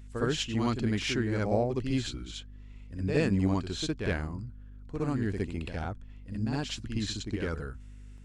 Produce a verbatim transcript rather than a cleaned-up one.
First, you want to make sure you have all the pieces, and then you want to sit down, put on your thinking cap, and match the pieces together.